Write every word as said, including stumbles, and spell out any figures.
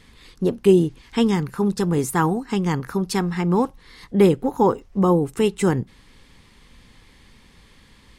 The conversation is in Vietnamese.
Nhiệm kỳ hai nghìn không trăm mười sáu đến hai nghìn không trăm hai mươi mốt để Quốc hội bầu phê chuẩn.